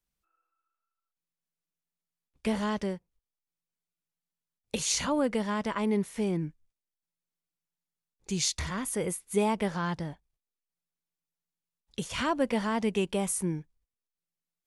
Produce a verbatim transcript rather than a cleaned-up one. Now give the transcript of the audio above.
Gerade. Ich schaue gerade einen Film. Die Straße ist sehr gerade. Ich habe gerade gegessen.